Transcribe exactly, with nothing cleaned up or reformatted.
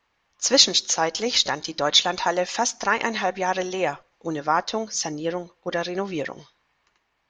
Zwischenzeitlich stand die Deutschlandhalle fast dreieinhalb Jahre leer, ohne Wartung, Sanierung oder Renovierung.